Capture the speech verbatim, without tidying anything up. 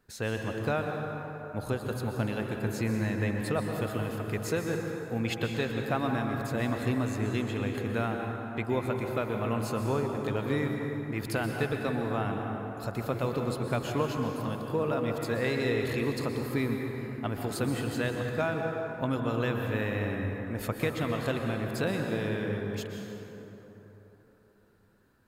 סיירת מטכ"ל, מוכיח את עצמו כנראה כקצין די מוצלח, הופך למפקד צוות, הוא משתתף בכמה מהמבצעים הכי מזהירים של היחידה, פיגוע חטיפה במלון סבוי בתל אביב, מבצע אנטבה כמובן, חטיפת האוטובוס בקו שלוש מאות, זאת אומרת כל המבצעי חילוץ חטופים המפורסמים של סיירת מטכ"ל. עומר בר-לב מפקד שם על חלק מהמבצעים ו...